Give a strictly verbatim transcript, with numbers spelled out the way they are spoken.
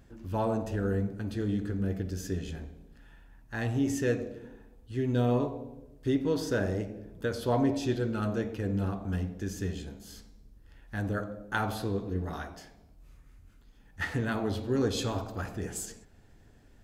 volunteering until you can make a decision. And he said, you know, people say that Swami Chidananda cannot make decisions. And they're absolutely right. And I was really shocked by this.